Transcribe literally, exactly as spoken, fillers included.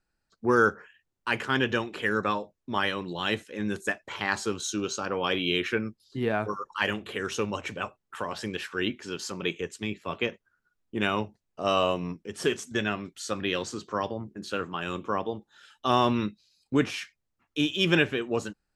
where I kind of don't care about my own life, and it's that passive suicidal ideation. Yeah. Where I don't care so much about crossing the street, because if somebody hits me, fuck it. You know, um, it's, it's, then I'm somebody else's problem instead of my own problem. Um, which even if it wasn't